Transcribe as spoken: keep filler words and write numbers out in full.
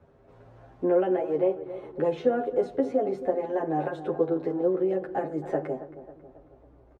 Nola nahi ere, gaixoak espezialistaren lan arrastuko duten neurriak har ditzake.